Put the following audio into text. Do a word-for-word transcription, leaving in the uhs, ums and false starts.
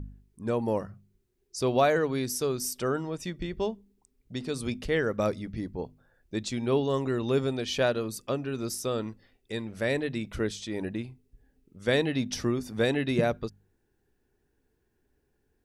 No more. So why are we so stern with you people? Because we care about you people, that you no longer live in the shadows under the sun in vanity Christianity, vanity truth, vanity apostolic.